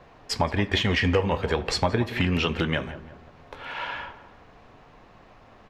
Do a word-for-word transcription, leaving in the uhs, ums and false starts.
смотреть, точнее, очень давно хотел посмотреть фильм «Джентльмены».